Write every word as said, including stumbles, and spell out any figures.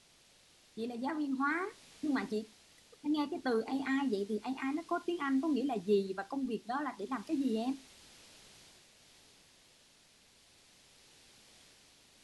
Chị là giáo viên hóa, nhưng mà chị nghe cái từ a i vậy thì a i nó có tiếng Anh có nghĩa là gì, và công việc đó là để làm cái gì em?